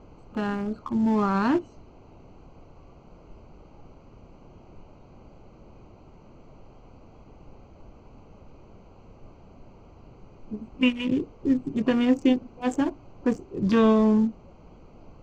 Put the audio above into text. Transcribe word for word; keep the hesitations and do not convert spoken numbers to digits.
¿Estás cómo vas? Sí, yo también estoy en tu casa. Pues yo